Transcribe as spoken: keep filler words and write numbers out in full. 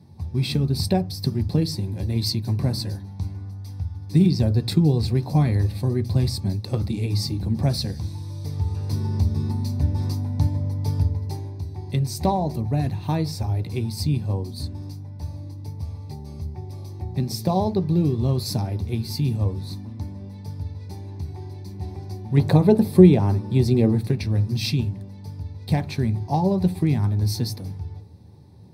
we show the steps to replacing an A C compressor. These are the tools required for replacement of the A C compressor. Install the red high side A C hose. Install the blue low side A C hose. Recover the Freon using a refrigerant machine, capturing all of the Freon in the system.